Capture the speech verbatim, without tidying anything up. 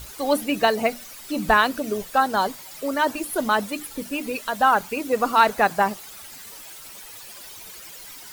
ਅਫ਼ਸੋਸ ਦੀ ਗੱਲ ਹੈ ਕਿ ਬੈਂਕ ਲੋਕਾਂ ਨਾਲ ਉਨ੍ਹਾਂ ਦੀ ਸਮਾਜਿਕ ਸਥਿਤੀ ਦੇ ਆਧਾਰ 'ਤੇ ਵਿਵਹਾਰ ਕਰਦਾ ਹੈ।